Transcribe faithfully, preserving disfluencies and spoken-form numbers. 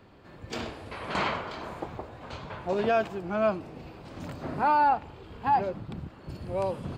好，鸭子，看看。啊，嗨。哦。